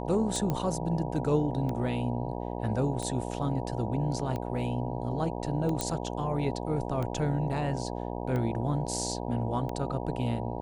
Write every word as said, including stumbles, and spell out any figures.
Those who husbanded the golden grain, and those who flung it to the winds like rain, alike to no such aureate earth are turned as, buried once, men want dug up again.